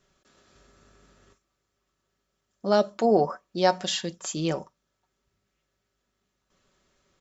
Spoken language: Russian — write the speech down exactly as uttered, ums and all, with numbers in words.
лопух я пошутил